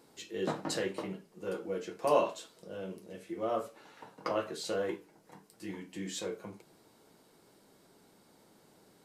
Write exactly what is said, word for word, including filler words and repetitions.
is taking the wedge apart. Um, if you have, like I say, do do so completely.